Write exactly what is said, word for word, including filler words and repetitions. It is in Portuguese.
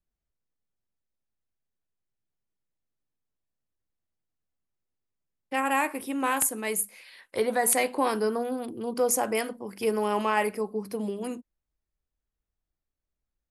Caraca, que massa, mas ele vai sair quando? Eu não, não tô sabendo porque não é uma área que eu curto muito.